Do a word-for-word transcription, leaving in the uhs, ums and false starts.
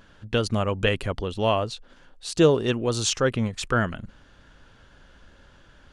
does not obey Kepler's laws, still it was a striking experiment.